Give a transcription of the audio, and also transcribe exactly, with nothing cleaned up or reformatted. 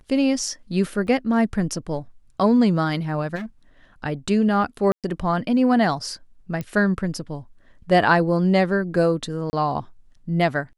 Phineas, you forget my principle. Only mine, however. I do not force it upon anyone else. My firm principle, that I will never go to the law. Never.